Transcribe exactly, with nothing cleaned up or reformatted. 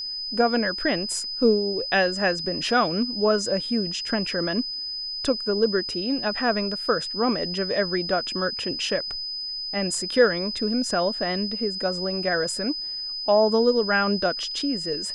Governor Prince, who, as has been shown, was a huge trencherman, took the liberty of having the first rummage of every Dutch merchant ship, and securing to himself and his guzzling garrison all the little round Dutch cheeses